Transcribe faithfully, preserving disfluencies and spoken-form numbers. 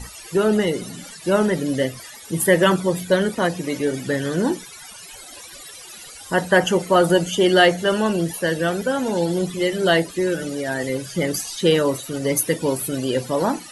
Görme, görmedim de. Instagram postlarını takip ediyorum ben onun. Hatta çok fazla bir şey like'lamam Instagram'da ama onunkileri like'lıyorum yani. Hem şey olsun, destek olsun diye falan.